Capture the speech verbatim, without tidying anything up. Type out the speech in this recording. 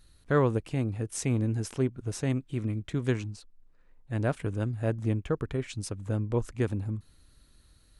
Pharaoh the king had seen in his sleep the same evening two visions, and after them had the interpretations of them both given him.